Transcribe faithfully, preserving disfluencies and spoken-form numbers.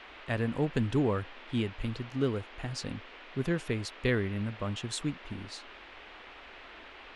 At an open door he had painted Lilith passing, with her face buried in a bunch of sweet peas.